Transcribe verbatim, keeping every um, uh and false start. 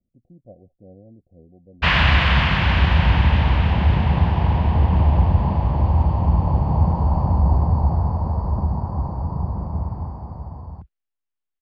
The teapot was standing on the table, but...